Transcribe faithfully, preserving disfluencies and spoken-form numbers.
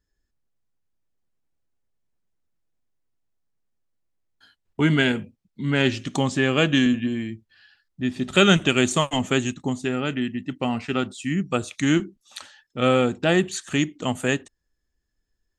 Oui, mais, mais je te conseillerais de, de, de- c'est très intéressant en fait, je te conseillerais de, de te pencher là-dessus parce que euh, TypeScript, en fait,